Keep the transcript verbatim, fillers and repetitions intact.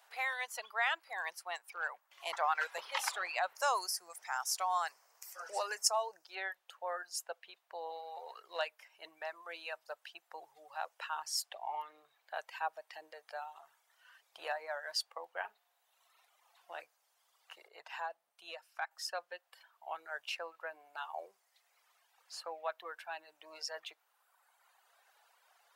parents and grandparents went through, and honor the history of those who have passed on. Well, it's all geared towards the people, like in memory of the people who have passed on that have attended uh, the I R S program. Like, it had the effects of it on our children now. So what we're trying to do is educate